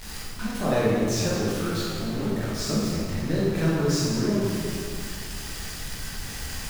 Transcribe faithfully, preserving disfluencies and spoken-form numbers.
I thought I would get settled first and work out something, and then come with some real